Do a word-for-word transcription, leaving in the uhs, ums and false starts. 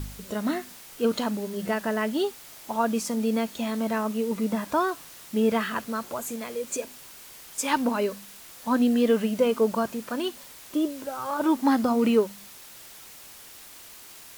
भित्रमा एउटा भूमिकाका लागि अडिसन दिन क्यामेरा अघि उभिँदा त मेरा हातमा पसिनाले च्याप च्याप भयो अनि मेरो हृदयको गति पनि तीव्र रूपमा दौडियो।